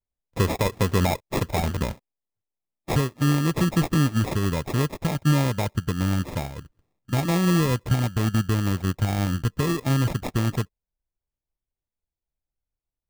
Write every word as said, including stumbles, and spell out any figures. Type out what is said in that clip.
Because like they're not strong enough. So, you know, it's interesting that you say that. So let's talk more about the demand side. Not only are a ton of baby boomers retiring, but they earn a substantial